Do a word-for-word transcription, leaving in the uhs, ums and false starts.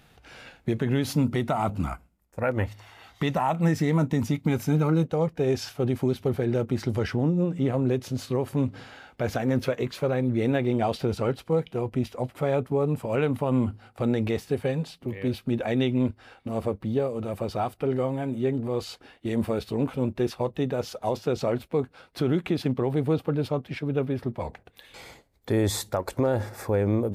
Wir begrüßen Peter Adner. Freut mich. Peter Adner ist jemand, den sieht man jetzt nicht alle Tag, der ist vor die Fußballfelder ein bisschen verschwunden. Ich habe ihn letztens getroffen bei seinen zwei Ex-Vereinen Vienna gegen Austria Salzburg. Da bist abgefeiert worden, vor allem von, von den Gästefans. Du ja. bist mit einigen noch auf ein Bier oder auf ein Safterl gegangen, irgendwas jedenfalls getrunken. Und das hat dich, dass Austria Salzburg zurück ist im Profifußball, das hat dich schon wieder ein bisschen gepackt. Das taugt mir, vor allem